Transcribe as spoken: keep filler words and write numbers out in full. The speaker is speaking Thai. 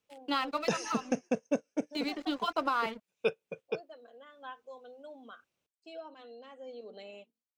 งานก็ไม่ต้องทำ ชีวิตคือโคตรสบาย อุ๊ย แต่มันน่ารัก ตัวมันนุ่มอะ พี่ว่ามันน่าจะอยู่ใน